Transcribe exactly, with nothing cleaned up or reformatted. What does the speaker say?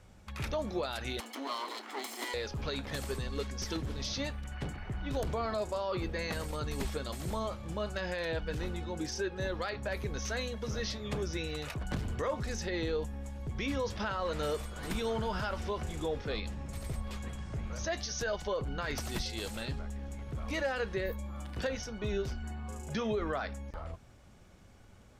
Don't go out here ass play pimping and looking stupid and shit. You gonna burn off all your damn money within a month, month and a half, and then you're gonna be sitting there right back in the same position you was in, broke as hell, bills piling up, and you don't know how the fuck you gonna pay them. Set yourself up nice this year, man. Get out of debt, pay some bills, do it right.